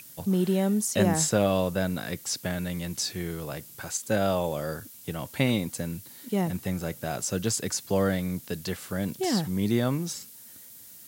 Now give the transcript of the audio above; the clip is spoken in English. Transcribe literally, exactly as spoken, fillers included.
mediums. And yeah. so then expanding into like pastel or, you know, paint and yeah. and things like that. So just exploring the different yeah. mediums.